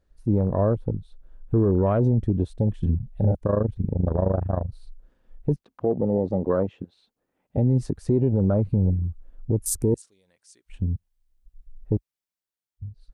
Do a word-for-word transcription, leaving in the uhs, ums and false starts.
the young Arthurs, who were rising to distinction and authority in the lower house. His deportment was ungracious, and he succeeded in making them, with scarcely an exception, his enemies.